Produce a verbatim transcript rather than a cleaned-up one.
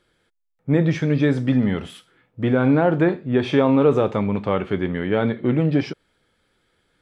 Ne düşüneceğiz bilmiyoruz. Bilenler de yaşayanlara zaten bunu tarif edemiyor. Yani ölünce şu